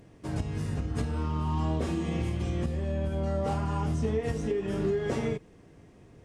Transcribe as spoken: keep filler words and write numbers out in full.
I'll be here, I tasted it.